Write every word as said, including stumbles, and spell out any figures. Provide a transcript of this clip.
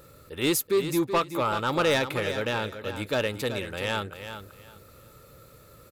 Respect दिवपाक कळना मरे ह्या खेळगड्यांक अधिकाऱ्यांच्या निर्णयांक.